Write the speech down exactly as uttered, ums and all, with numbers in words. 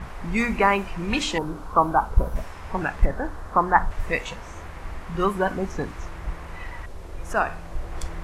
You gain commission from that purpose, from that purpose, from that purchase. Does that make sense? So,